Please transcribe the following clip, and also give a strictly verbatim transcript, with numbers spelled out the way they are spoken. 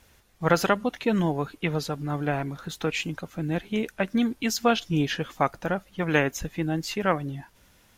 В разработке новых и возобновляемых источников энергии одним из важнейших факторов является финансирование.